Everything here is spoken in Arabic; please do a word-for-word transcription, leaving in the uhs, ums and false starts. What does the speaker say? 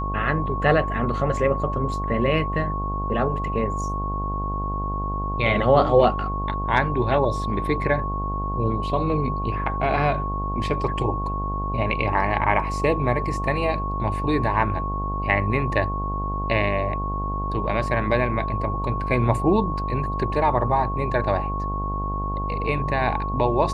عنده ثلاث عنده خمس لعيبه خط النص، ثلاثه بيلعبوا ارتكاز. يعني يعني هو هو هو عنده هوس بفكرة ومصمم يحققها بشتى الطرق، يعني على على حساب مراكز تانية المفروض يدعمها. يعني إن أنت آه تبقى مثلا بدل ما أنت كنت كان المفروض إنك كنت بتلعب أربعة اتنين تلاتة واحد، أنت بوظت